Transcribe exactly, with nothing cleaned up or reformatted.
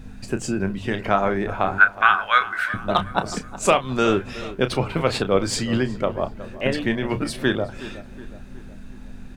af tiden, at Michael Carøe har bare røv i filmen. Sammen med, jeg tror det var Charlotte Sieling, der var hans kvindemodspiller.